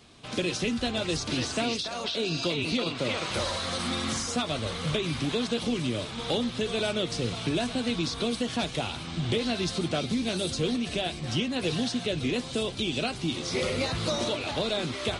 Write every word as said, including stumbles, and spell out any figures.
Presentan a Despistaos en concierto. Sábado veintidós de junio, once de la noche, Plaza de Biscós de Jaca. Ven a disfrutar de una noche única llena de música en directo y gratis. Colaboran